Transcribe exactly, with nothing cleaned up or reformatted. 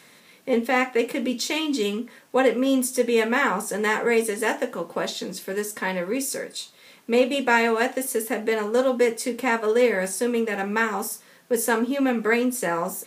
In fact, they could be changing what it means to be a mouse, and that raises ethical questions for this kind of research. Maybe bioethicists have been a little bit too cavalier, assuming that a mouse with some human brain cells